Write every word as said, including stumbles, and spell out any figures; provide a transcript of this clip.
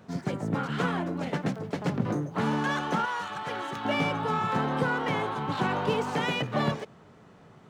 takes my heart away.